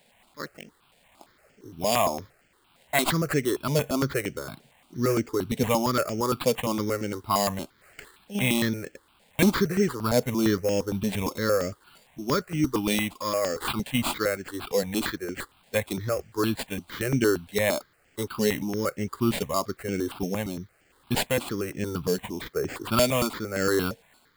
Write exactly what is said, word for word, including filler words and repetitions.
Poor thing. Wow. Hey, I'm gonna take it. I'm gonna, I'm gonna take it back really quick because I wanna I wanna touch on the women empowerment. Yeah. And in today's rapidly evolving digital era, what do you believe are some key strategies or initiatives that can help bridge the gender gap and create more inclusive opportunities for women, especially in the virtual spaces? And I know it's an area